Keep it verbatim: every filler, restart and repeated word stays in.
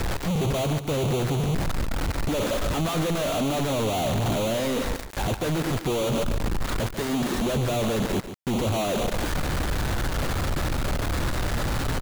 The body says, look, I'm not gonna, I'm not gonna lie, alright? I said this before, I think Red Velvet is super hot.